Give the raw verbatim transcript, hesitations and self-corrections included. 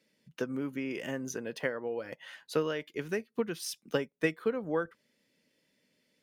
the movie ends in a terrible way. So like if they could have like they could have worked